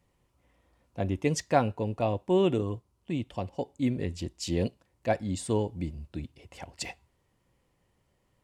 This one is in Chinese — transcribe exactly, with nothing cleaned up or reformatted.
但伫顶一讲讲到保罗对传福音的热情，甲伊所面对的挑战。